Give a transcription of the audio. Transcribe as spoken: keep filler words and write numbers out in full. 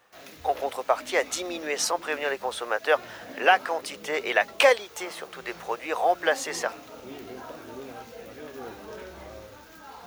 en contrepartie à diminuer sans prévenir les consommateurs la quantité et la qualité surtout des produits, remplacer certains.